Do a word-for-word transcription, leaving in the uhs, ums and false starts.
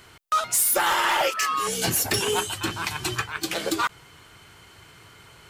Psych!